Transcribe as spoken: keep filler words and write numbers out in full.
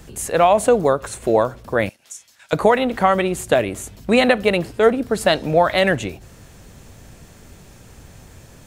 It also works for grains. According to Carmody's studies, we end up getting thirty percent more energy